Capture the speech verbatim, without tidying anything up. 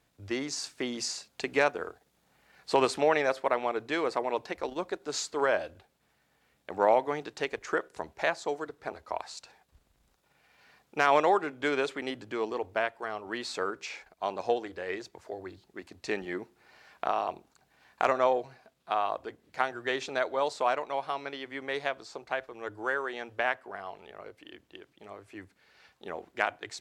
these feasts together. So this morning, that's what I want to do, is I want to take a look at this thread, and we're all going to take a trip from Passover to Pentecost. Now, in order to do this, we need to do a little background research on the holy days before we, we continue. Um, I don't know uh, the congregation that well, so I don't know how many of you may have some type of an agrarian background. You know, if you, if, you know, if you've, you know, got experience